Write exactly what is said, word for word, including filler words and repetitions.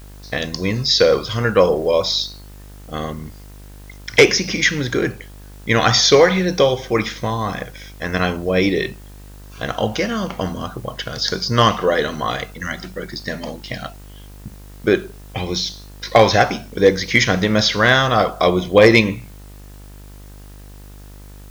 and wins, so it was a hundred dollar loss. Um, execution was good. You know, I saw it hit a dollar forty-five, and then I waited. And I'll get up on MarketWatch, guys, so it's not great on my Interactive Brokers demo account. But I was I was happy with the execution. I didn't mess around. I, I was waiting